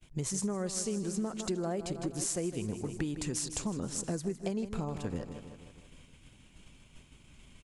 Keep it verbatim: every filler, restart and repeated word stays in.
Missus Norris seemed as much delighted with the saving it would be to Sir Thomas as with any part of it.